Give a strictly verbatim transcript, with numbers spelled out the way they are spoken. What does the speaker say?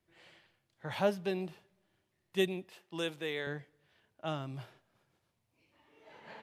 Her husband didn't live there. Um,